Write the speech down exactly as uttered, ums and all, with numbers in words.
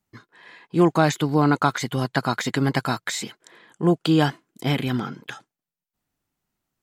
Julkaistu vuonna kaksituhattakaksikymmentäkaksi. Lukija Erja Manto.